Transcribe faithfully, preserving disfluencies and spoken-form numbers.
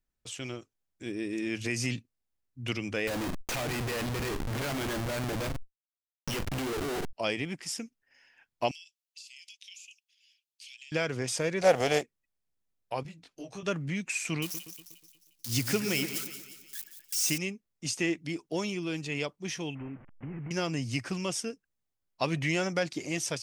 Operasyonu e, rezil durumda, yani tarihi değerlere gram önem vermeden yapılıyor, o ayrı bir kısım. Ama şeye bakıyorsun, kaleler vesaireler böyle, abi o kadar büyük surun yıkılmayıp senin işte bir on yıl önce yapmış olduğun bir binanın yıkılması, abi dünyanın belki en saçma